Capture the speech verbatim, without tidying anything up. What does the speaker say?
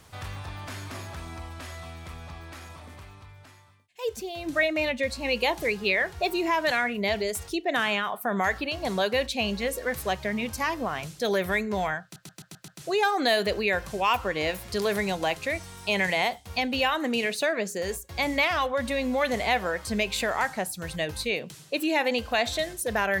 Hey team, Brand Manager Tammy Guthrie here. If you haven't already noticed, keep an eye out for marketing and logo changes that reflect our new tagline, Delivering More. We all know that we are cooperative, delivering electric, internet, and beyond the meter services, and now we're doing more than ever to make sure our customers know too. If you have any questions about our